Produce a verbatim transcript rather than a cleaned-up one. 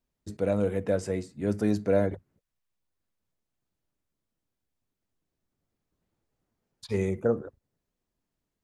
esperando el G T A seis. Yo estoy esperando. Sí, creo que